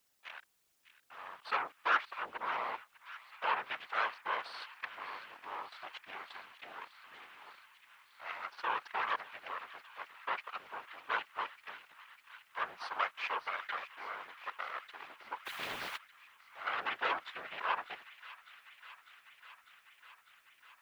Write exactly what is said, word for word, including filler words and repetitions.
So first of all, I want to digitize this. Switch gears and forth. Uh, so it's going up and down. Right click and select show back display. Click back to the workspace. And we go to the article.